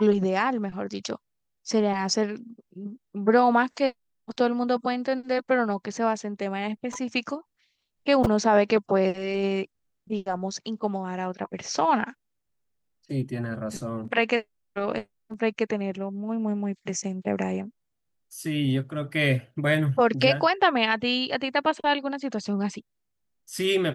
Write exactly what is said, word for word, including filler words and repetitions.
lo ideal, mejor dicho, sería hacer mm, bromas que todo el mundo puede entender, pero no que se base en temas específicos que uno sabe que puede, digamos, incomodar a otra persona. Sí, tienes razón. Siempre hay que, siempre hay que tenerlo muy, muy, muy presente, Brian. Sí, yo creo que, bueno, ¿Por qué? ya. Cuéntame, ¿a ti, a ti te ha pasado alguna situación así? Sí, me